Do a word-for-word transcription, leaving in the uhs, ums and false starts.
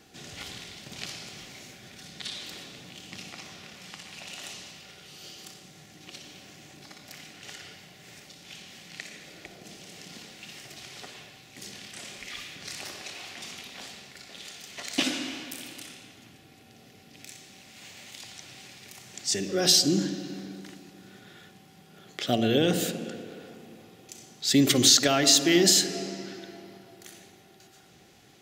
Saint Reston, planet Earth, seen from sky space.